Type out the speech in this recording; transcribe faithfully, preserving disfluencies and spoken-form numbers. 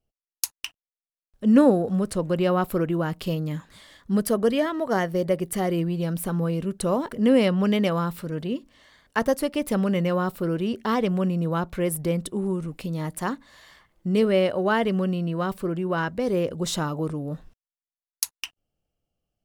No mũtongoria wa bũrũri wa Kenya. Mũtongoria mũgathe Ndagĩtarĩ William Samoei Ruto niwe mũnene wa bũrũri. Atatuĩkĩte mũnene wa bũrũri arĩ mũnini wa President Uhuru Kenyatta. Niwe warĩ mũnini wa bũrũri wa mbere gũcagũrwo.